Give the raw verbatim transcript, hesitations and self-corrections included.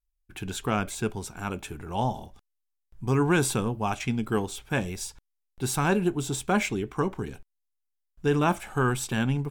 to describe Sybil's attitude at all, but Orissa, watching the girl's face, decided it was especially appropriate. They left her standing